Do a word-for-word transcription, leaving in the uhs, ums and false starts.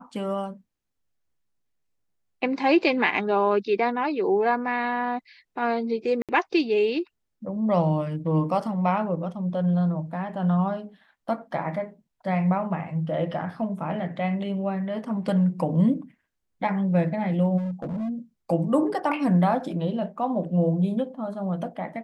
chưa? Em thấy trên mạng rồi, chị đang nói vụ drama uh, gì tim bị bắt chứ gì. Đúng rồi, vừa có thông báo vừa có thông tin lên một cái ta nói tất cả các trang báo mạng, kể cả không phải là trang liên quan đến thông tin, cũng đăng về cái này luôn, cũng cũng đúng cái tấm hình đó. Chị nghĩ là có một nguồn duy nhất thôi, xong rồi tất cả các